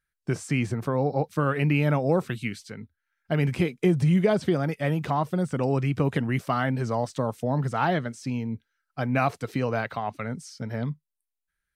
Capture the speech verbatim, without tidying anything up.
this season for for Indiana or for Houston. I mean, do you guys feel any any confidence that Oladipo can refine his all-star form? Because I haven't seen enough to feel that confidence in him.